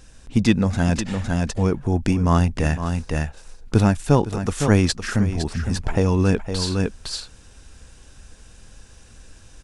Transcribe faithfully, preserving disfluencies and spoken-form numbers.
He did not add, did not add, or it will be my death. My death. But I felt but that I the felt phrase the trembled in his pale lips. Pale lips.